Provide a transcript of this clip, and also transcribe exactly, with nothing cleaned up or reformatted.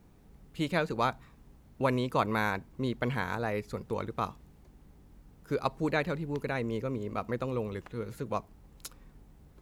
พี่แค่รู้สึกว่าวันนี้ก่อนมามีปัญหาอะไรส่วนตัวหรือเปล่าคือเอาพูดได้เท่าที่พูดก็ได้มีก็มีแบบไม่ต้องลงลึกรู้สึกแบบ